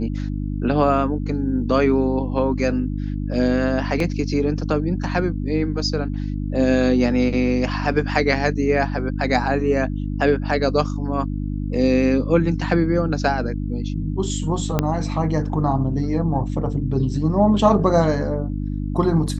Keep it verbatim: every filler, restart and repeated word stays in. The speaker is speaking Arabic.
اللي هو ممكن دايو، هوجن، آه حاجات كتير. انت طب انت حابب ايه مثلا؟ آه يعني حابب حاجة هادية، حابب حاجة عالية، حابب حاجة ضخمة؟ آه قول لي انت حابب ايه وانا اساعدك. ماشي. بص بص انا عايز حاجه تكون عمليه موفره في البنزين، ومش عارف بقى آه، كل الموتوسيكلات